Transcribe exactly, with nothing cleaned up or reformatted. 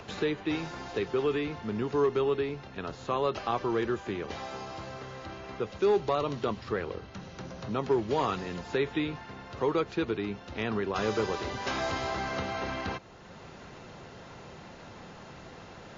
Safety, stability, maneuverability, and a solid operator feel. The Fill Bottom Dump Trailer, number one in safety, productivity, and reliability.